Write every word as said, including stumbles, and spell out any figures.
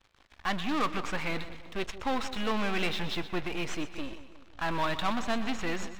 And Europe looks ahead to its post-Lomé relationship with the A C P. I'm Moya Thomas and this is